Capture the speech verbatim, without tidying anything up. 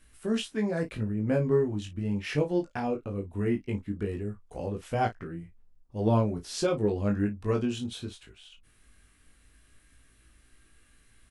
First thing I can remember was being shoveled out of a great incubator called a factory, along with several hundred brothers and sisters.